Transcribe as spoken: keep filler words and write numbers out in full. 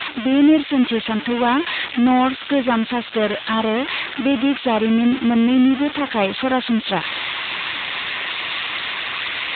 बे नेरसोनथि सानथौआ नर्स गोजाम शास्त्र आरो बेदिक जारिमिन मोन्नैनिबो थाखाय सरासनस्रा।